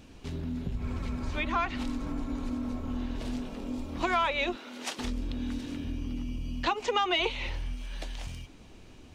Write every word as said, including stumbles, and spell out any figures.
Sweetheart? Where are you? Come to Mummy.